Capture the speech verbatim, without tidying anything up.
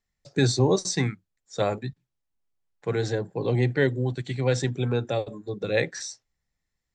Pessoas, sim, sabe? Por exemplo, quando alguém pergunta o que que vai ser implementado no Drex,